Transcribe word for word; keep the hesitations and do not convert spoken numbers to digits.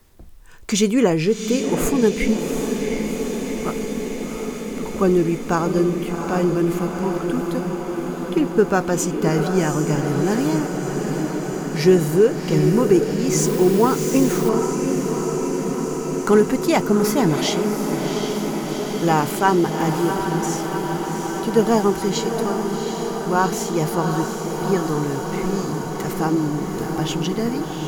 que j'ai dû la jeter au fond d'un puits. Pourquoi ne lui pardonnes-tu pas une bonne fois pour toutes ? Tu ne peux pas passer ta vie à regarder en arrière. Je veux qu'elle m'obéisse au moins une fois. Quand le petit a commencé à marcher, la femme a dit au prince, « Tu devrais rentrer chez toi, voir si à force de courir dans le puits, ta femme n'a pas changé d'avis. »